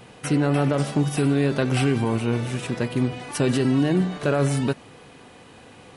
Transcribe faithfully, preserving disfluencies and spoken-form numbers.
Tina nadal funkcjonuje tak żywo, że w życiu takim codziennym. Teraz bez